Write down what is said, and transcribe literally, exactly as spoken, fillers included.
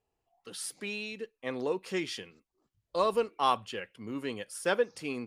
the speed and location of an object moving at seventeen